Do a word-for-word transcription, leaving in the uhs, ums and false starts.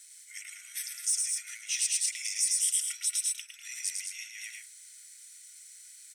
Мировой финансово-экономический кризис, структурные изменения.